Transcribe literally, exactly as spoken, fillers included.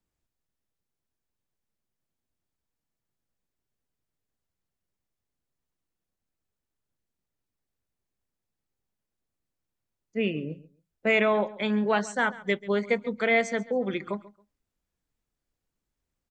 Sí, pero en WhatsApp, después que tú crees ese público,